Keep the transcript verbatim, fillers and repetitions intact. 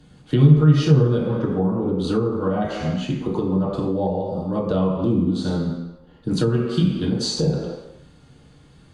Feeling pretty sure that Winterbourne would observe her action, she quickly went up to the wall and rubbed out lose and inserted keep in its stead.